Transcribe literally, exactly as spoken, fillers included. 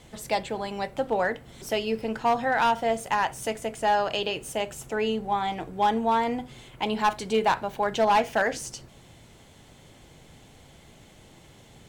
scheduling with the board. So you can call her office at six six zero, eight eight six, three one one one, and you have to do that before July first.